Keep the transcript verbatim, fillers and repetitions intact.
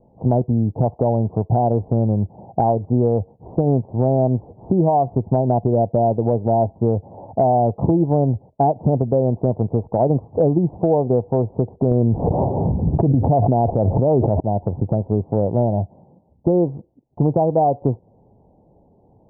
might be tough going for Patterson and Algier. Saints, Rams, Seahawks, which might not be that bad. It was last year. Uh, Cleveland, at Tampa Bay, and San Francisco. I think at least four of their first six games could be tough matchups, very tough matchups potentially for Atlanta. Dave, can we talk about just